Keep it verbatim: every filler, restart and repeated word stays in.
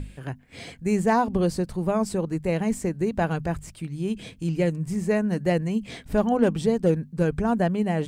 Des arbres se trouvant sur des terrains cédés par un particulier il y a une dizaine d'années feront l'objet d'un, d'un plan d'aménagement